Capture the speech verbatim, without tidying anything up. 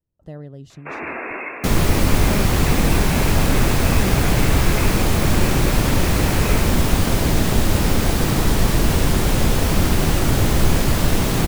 their relationship.